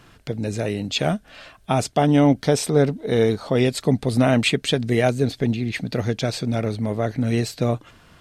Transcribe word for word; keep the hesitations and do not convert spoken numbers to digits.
pewne zajęcia, a z panią Kessler-Chojecką poznałem się przed wyjazdem, spędziliśmy trochę czasu na rozmowach. No jest to